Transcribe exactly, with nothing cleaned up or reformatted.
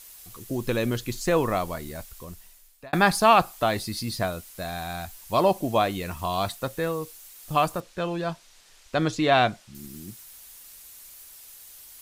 kuuntelee myöskin seuraavan jatkon. Tämä saattaisi sisältää valokuvaajien haastatel- haastatteluja, tämmöisiä